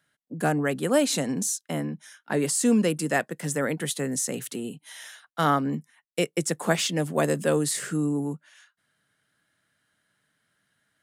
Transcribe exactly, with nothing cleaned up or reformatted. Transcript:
gun regulations, and I assume they do that because they're interested in safety. Um, it, it's a question of whether those who